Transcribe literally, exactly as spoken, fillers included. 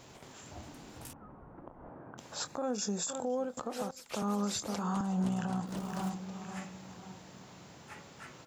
скажи сколько осталось таймера